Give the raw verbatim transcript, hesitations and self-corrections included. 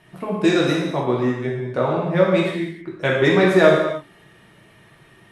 fronteira ali com a Bolívia, então realmente é bem mais viável.